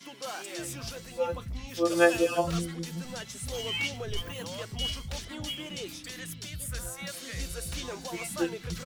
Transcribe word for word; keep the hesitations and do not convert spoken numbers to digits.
Туда сюжеты не по книжкам, раз будет иначе, снова думали, предки от мужиков не уберечь. Переспит соседкой, следит за стилем, волосами, как